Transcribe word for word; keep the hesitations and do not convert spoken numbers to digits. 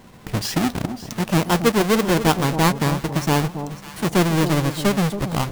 Conceit? Okay, I'll give you a little bit about my background because I, for thirty years, I was a children's book author.